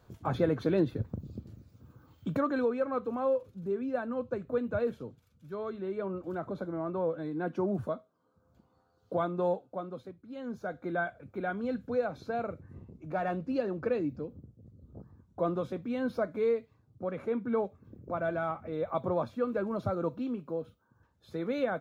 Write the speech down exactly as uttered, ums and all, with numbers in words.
hacia la excelencia. Y creo que el gobierno ha tomado debida nota y cuenta de eso. Yo hoy leía un, unas cosas que me mandó eh, Nacho Bufa. Cuando, cuando se piensa que la, que la miel pueda ser garantía de un crédito, cuando se piensa que, por ejemplo, para la eh, aprobación de algunos agroquímicos, se vea